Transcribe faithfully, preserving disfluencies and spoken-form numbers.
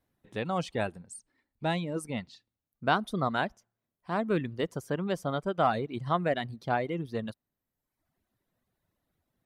Hoş geldiniz. Ben Yağız Genç. Ben Tuna Mert. Her bölümde tasarım ve sanata dair ilham veren hikayeler üzerine